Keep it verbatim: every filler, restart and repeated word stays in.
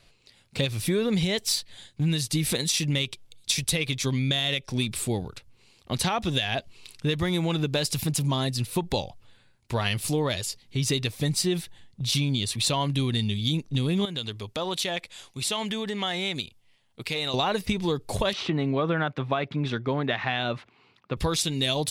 Okay, if a few of them hits, then this defense should make should take a dramatic leap forward. On top of that, they bring in one of the best defensive minds in football, Brian Flores. He's a defensive genius. We saw him do it in New England under Bill Belichick. We saw him do it in Miami. Okay, and a lot of people are questioning whether or not the Vikings are going to have the personnel